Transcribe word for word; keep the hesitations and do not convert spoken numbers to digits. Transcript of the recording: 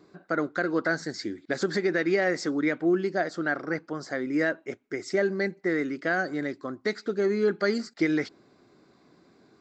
para un cargo tan sensible. La Subsecretaría de Seguridad Pública es una responsabilidad especialmente delicada y en el contexto que vive el país, quien le